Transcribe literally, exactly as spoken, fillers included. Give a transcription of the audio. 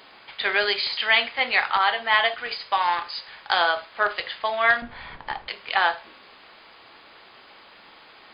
to really strengthen your automatic response of perfect form, uh, uh,